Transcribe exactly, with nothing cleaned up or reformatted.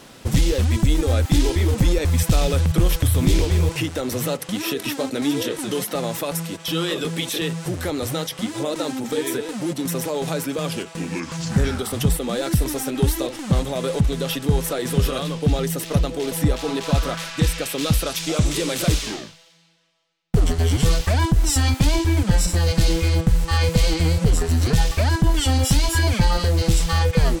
vé í pé víno aj pivo, vé í pé stále, trošku som mimo. Chytám za zadky, všetky špatné minže, dostávam facky. Čo je do piče? Kúkam na značky, hľadám tu vece, budím sa s hlavou hajzli vážne. Neviem kto som, čo som a jak som sa sem dostal. Mám v hlave okno, ďalší dôvod sa ísť ožrať. Pomaly sa spratám, polícia po mne pátra. Dneska som na stračky a budem aj zajtru.